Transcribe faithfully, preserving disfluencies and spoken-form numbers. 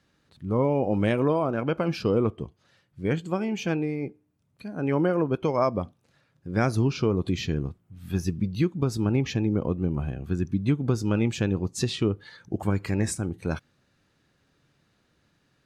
לא אומר לו, אני הרבה פעמים שואל אותו. ויש דברים שאני, כן, אני אומר לו בתור אבא. ואז הוא שואל אותי שאלות. וזה בדיוק בזמנים שאני מאוד ממהר. וזה בדיוק בזמנים שאני רוצה שהוא כבר ייכנס למקלחת.